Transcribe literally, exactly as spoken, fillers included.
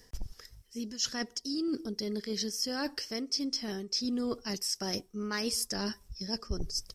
Sie beschreibt ihn und den Regisseur Quentin Tarantino als zwei „Meister“ ihrer Kunst.